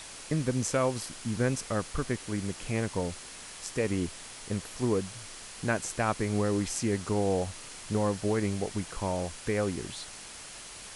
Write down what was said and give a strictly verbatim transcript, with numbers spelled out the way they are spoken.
In themselves, events are perfectly mechanical, steady, and fluid, not stopping where we see a goal, nor avoiding what we call failures.